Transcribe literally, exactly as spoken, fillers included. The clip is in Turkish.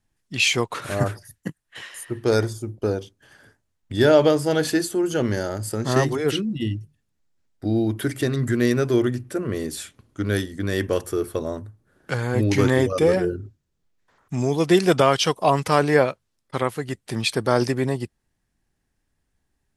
İş yok. Ah, süper süper. Ya ben sana şey soracağım ya. Sen şeye Ha, buyur. gittin mi? Bu Türkiye'nin güneyine doğru gittin mi hiç? Güney, güneybatı falan. Ee, Muğla güneyde civarları. Muğla değil de daha çok Antalya tarafı gittim. İşte Beldibine gittim.